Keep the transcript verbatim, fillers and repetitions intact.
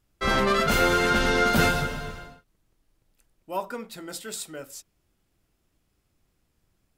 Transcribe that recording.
Welcome to Mister Smith's